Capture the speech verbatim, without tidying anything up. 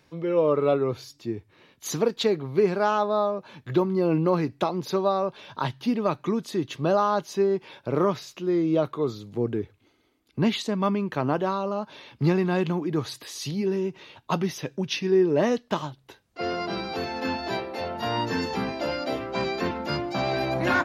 Bylo radosti. Cvrček vyhrával, kdo měl nohy tancoval a ti dva kluci čmeláci rostli jako z vody. Než se maminka nadála, měli najednou i dost síly, aby se učili létat.